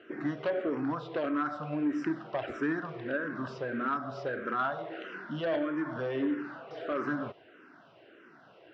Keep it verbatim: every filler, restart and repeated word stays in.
que conformou-se tornar-se um município parceiro, né, do Senado, do SEBRAE, e aonde vem fazendo